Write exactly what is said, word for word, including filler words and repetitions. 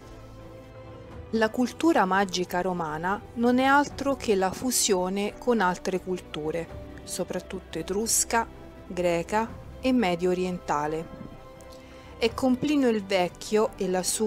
La cultura magica romana non è altro che la fusione con altre culture, soprattutto etrusca, greca e medio orientale. È con Plinio il Vecchio e la sua